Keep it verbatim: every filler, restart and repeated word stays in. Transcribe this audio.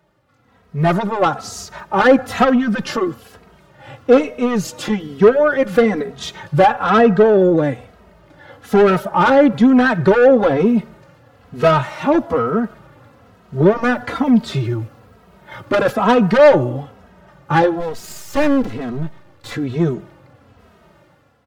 Nevertheless, I tell you the truth. It is to your advantage that I go away. For if I do not go away, the Helper will not come to you. But if I go, I will send him to you.